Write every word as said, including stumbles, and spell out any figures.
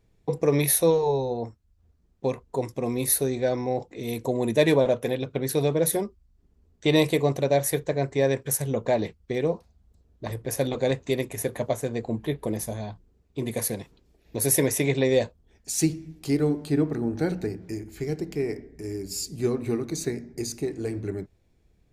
compromiso, por compromiso, digamos, eh, comunitario para obtener los permisos de operación, tienen que contratar cierta cantidad de empresas locales, pero las empresas locales tienen que ser capaces de cumplir con esas indicaciones. No sé si me sigues la idea. Sí, quiero, quiero preguntarte, eh, fíjate que eh, yo, yo lo que sé es que la implementación